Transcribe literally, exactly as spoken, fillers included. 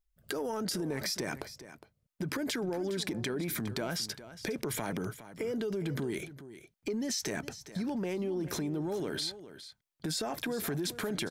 Go on to the next step. The printer rollers get dirty from dust, paper fiber, and other debris. In this step, you will manually clean the rollers. The software for this printer